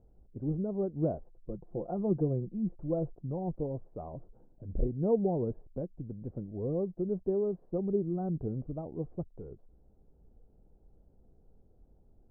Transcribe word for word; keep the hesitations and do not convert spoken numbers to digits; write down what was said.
It was never at rest, but forever going east, west, north, or south, and paid no more respect to the different worlds than if they were so many lanterns without reflectors.